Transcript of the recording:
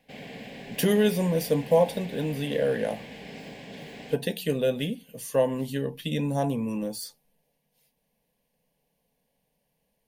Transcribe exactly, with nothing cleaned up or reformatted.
Tourism is important in the area, particularly from European honeymooners.